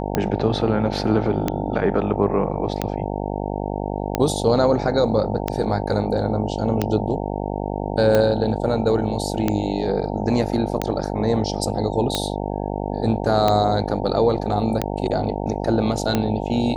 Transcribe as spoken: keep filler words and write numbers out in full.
مش بتوصل لنفس الليفل اللعيبه اللي بره واصله فيه. بص، هو انا اول حاجه ب- بتفق مع الكلام ده، يعني انا مش انا مش ضده. آه لان فعلا الدوري المصري، آه، الدنيا فيه الفتره الاخرانيه مش احسن حاجه خالص. انت كان بالاول كان عندك، يعني بنتكلم مثلا ان في